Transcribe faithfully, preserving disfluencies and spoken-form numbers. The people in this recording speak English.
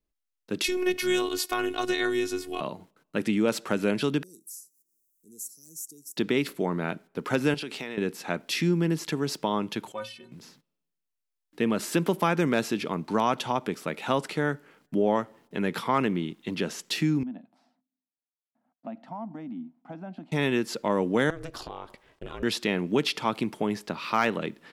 The two-minute drill is found in other areas as well, like the U S presidential debates. In this high-stakes debate format, the presidential candidates have two minutes to respond to questions. They must simplify their message on broad topics like healthcare, war, and the economy in just two minutes. Like Tom Brady, presidential candidates are aware of the clock and understand which talking points to highlight